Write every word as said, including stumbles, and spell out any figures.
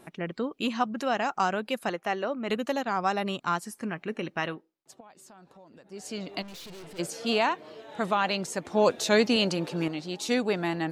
మాట్లాడుతూ ఈ హబ్ ద్వారా ఆరోగ్య ఫలితాల్లో మెరుగుదల రావాలని ఆశిస్తున్నట్లు తెలిపారు. It's why it's so important that this initiative is here, providing support to the Indian community, to women and